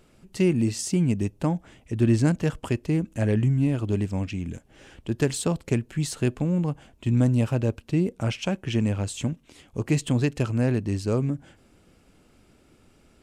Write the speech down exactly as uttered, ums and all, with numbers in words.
les signes des temps et de les interpréter à la lumière de l'Évangile, de telle sorte qu'elles puissent répondre d'une manière adaptée à chaque génération aux questions éternelles des hommes,